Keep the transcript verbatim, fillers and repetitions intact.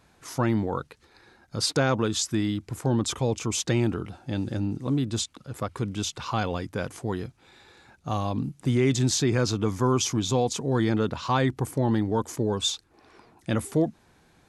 framework, establish the performance culture standard. And, and let me just, if I could just highlight that for you. Um, the agency has a diverse, results-oriented, high-performing workforce and a for-